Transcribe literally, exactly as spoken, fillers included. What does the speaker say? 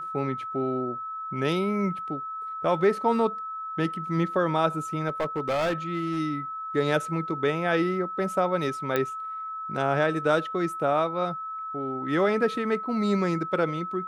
perfume, tipo, nem, tipo, talvez quando eu meio que me formasse assim na faculdade e ganhasse muito bem, aí eu pensava nisso, mas na realidade que eu estava, tipo, e eu ainda achei meio que um mimo ainda pra mim,